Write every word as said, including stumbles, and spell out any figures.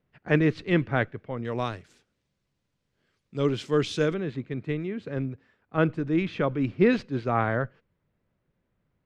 and its impact upon your life. Notice verse seven as he continues, and unto thee shall be his desire